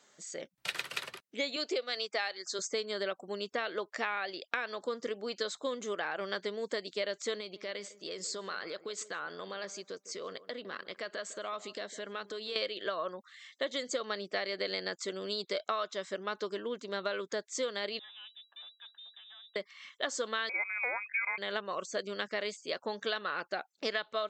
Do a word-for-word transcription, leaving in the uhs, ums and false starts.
Gli aiuti umanitari e il sostegno della comunità locali hanno contribuito a scongiurare una temuta dichiarazione di carestia in Somalia quest'anno, ma la situazione rimane catastrofica, ha affermato ieri l'ONU. L'Agenzia Umanitaria delle Nazioni Unite, O C H A, ha affermato che l'ultima valutazione ha rilevato la Somalia nella morsa di una carestia conclamata. Il rapporto